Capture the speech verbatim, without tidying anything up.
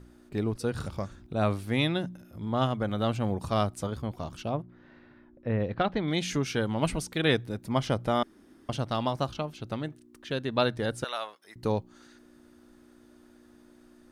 כאילו צריך להבין מה הבן אדם שמולך צריך ממך עכשיו. הכרתי מישהו שממש מזכיר לי את מה שאתה, מה שאתה אמרת עכשיו, שתמיד כשהייתי בא להתייעץ אליו איתו,